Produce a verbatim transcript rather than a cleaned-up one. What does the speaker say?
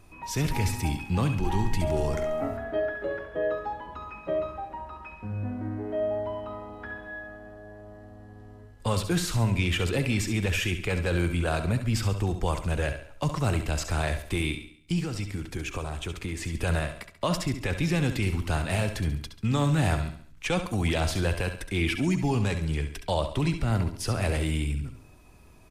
Szerkeszti Nagybodó Tibor. Az összhang és az egész édességkedvelő világ megbízható partnere a Qualitas Kft. Igazi kürtős kalácsot készítenek. Azt hitte, tizenöt év után eltűnt. Na nem, csak újjászületett és újból megnyílt a Tulipán utca elején.